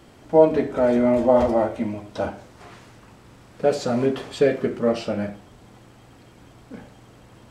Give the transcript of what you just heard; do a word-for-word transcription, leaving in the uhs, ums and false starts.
Pontikkaöljy on vahvaakin, mutta tässä on nyt seitsemänkymmentä prosenttia